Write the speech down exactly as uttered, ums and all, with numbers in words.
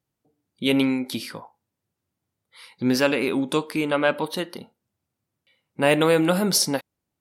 Je nyní ticho. Zmizely i útoky na mé pocity. Najednou je mnohem snazší